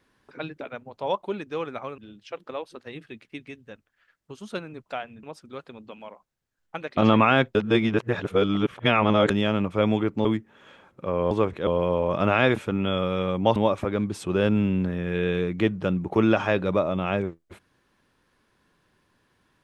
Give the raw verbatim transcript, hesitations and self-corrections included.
خلت انا متوقع كل الدول اللي حول الشرق الاوسط هيفرق كتير جدا، خصوصا ان بتاع ان مصر دلوقتي متدمره. عندك انا الجيش. معاك، صدقني ده تحلف الفكره، انا يعني انا فاهم وجهه نظري. آه، نظرك. آه، انا عارف ان آه، مصر واقفه جنب السودان آه، جدا بكل حاجه بقى، انا عارف.